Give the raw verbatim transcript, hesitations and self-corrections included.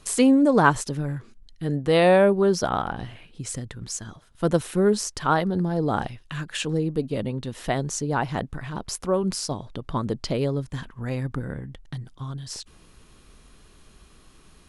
seen the last of her, and there was I, he said to himself, for the first time in my life actually beginning to fancy I had perhaps thrown salt upon the tail of that rare bird, an honest